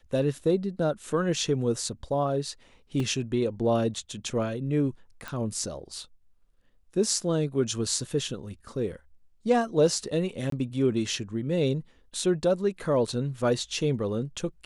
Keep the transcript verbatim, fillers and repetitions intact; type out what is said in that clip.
that if they did not furnish him with supplies, he should be obliged to try new counsels. This language was sufficiently clear. Yet, lest any ambiguity should remain, Sir Dudley Carleton, Vice-Chamberlain, took